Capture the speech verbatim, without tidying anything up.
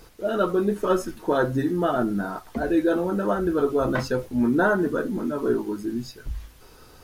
Bwana Boniface Twagirimana areganwa n'abandi barwanashyaka umunani barimo n'abayobozi b'ishyaka.